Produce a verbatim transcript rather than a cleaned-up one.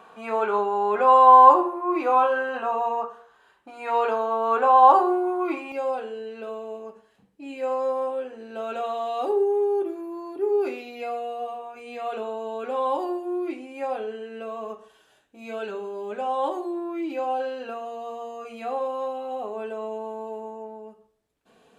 Yololo, yollo, yololo, yollo, yololo, yo, yololo, yollo, yololo, yollo, yollo.